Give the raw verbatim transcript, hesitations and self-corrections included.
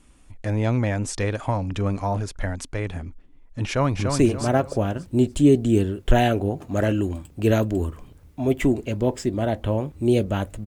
And the young man stayed at home doing all his parents bade him, and showing showing See, marakwar nitie dier triangle maralum girabur. Mochung e boxi maratong ni e bath